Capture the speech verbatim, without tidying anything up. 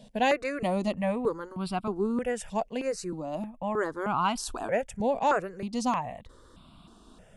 But I do know that no woman was ever wooed as hotly as you were, or ever, I swear it, more ardently desired.